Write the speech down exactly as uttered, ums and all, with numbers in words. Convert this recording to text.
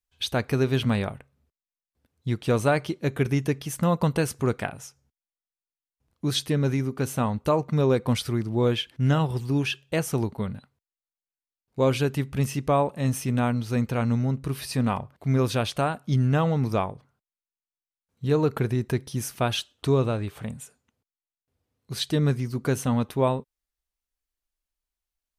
está cada vez maior. E o Kiyosaki acredita que isso não acontece por acaso. O sistema de educação, tal como ele é construído hoje, não reduz essa lacuna. O objetivo principal é ensinar-nos a entrar no mundo profissional, como ele já está, e não a mudá-lo. E ele acredita que isso faz toda a diferença. O sistema de educação atual